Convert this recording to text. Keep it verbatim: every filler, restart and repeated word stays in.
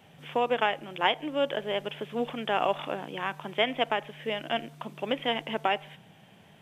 vorbereiten und leiten wird. Also er wird versuchen, da auch äh, ja, Konsens herbeizuführen, einen Kompromiss herbeizuführen.